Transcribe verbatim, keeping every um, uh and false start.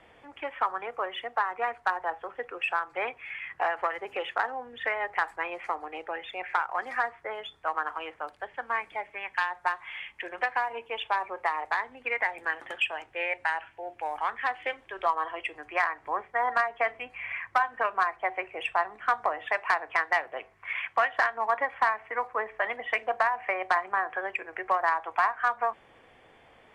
که سامانه بارشی بعدی از بعد از ظهر دوشنبه وارد کشورمون میشه. تصمیما یه سامانه بارشی فعالی هستش، دامنه‌های قسمت مرکزی، غرب و جنوب غرب کشور رو در بر میگیره. در این مناطق شاهد برف و باران هستیم. دو دامنه‌های جنوبی البرز مرکزی و همینطور مرکز کشورمون هم بارش پراکنده رو داریم. بارش در نقاط سرسیر و کوهستانی به شکل برفه. برای مناطق جنوبی با رعد و برق همراه